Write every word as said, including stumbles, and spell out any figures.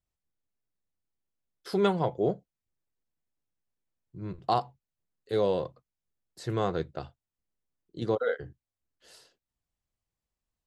투명하고, 음, 아, 이거 질문 하나 더 있다. 이거를